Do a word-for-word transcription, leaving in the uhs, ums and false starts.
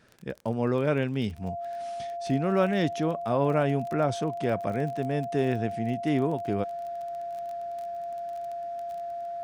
homologar el mismo. Si no lo han hecho, ahora hay un plazo que aparentemente es definitivo, que va